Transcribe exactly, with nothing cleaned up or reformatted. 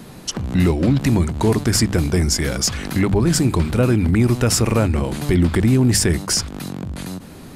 Lo último en cortes y tendencias lo podés encontrar en Mirta Serrano, Peluquería Unisex.